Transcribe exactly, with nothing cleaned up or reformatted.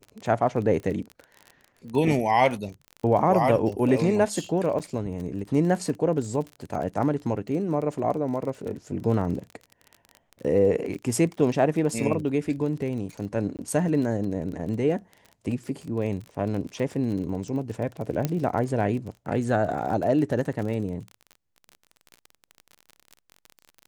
مش عارف عشر دقايق تقريبا. جون وعارضه وعارضه وعارضه و- في اول والاتنين نفس ماتش. الكوره اصلا، يعني الاتنين نفس الكوره بالظبط، اتع- اتعملت مرتين، مره في العارضه ومره في في الجون عندك. آه، كسبت ومش عارف ايه، بس امم برضه جه فيك جون تاني، فانت سهل ان ان إن انديه تجيب فيك جوان. فانا شايف ان المنظومه الدفاعيه بتاعت الاهلي لا، عايزه لعيبه، عايزه على الاقل ثلاثه كمان يعني.